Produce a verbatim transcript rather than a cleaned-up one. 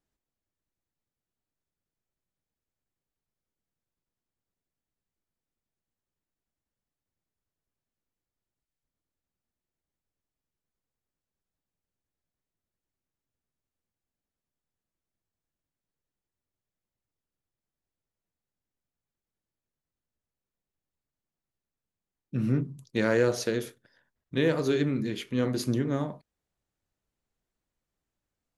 Mhm. Ja, ja, safe. Nee, also eben, ich bin ja ein bisschen jünger.